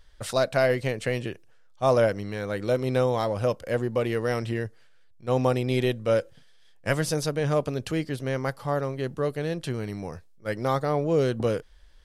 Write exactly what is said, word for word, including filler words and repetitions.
A flat tire, you can't change it, holler at me, man. Like, let me know. I will help everybody around here. No money needed, but ever since I've been helping the tweakers, man, my car don't get broken into anymore. Like, knock on wood, but